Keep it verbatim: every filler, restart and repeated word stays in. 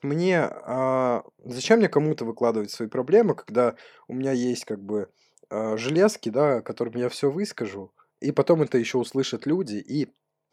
Мне, а, зачем мне кому-то выкладывать свои проблемы, когда у меня есть как бы а, железки, да, которым я все выскажу, и потом это еще услышат люди, и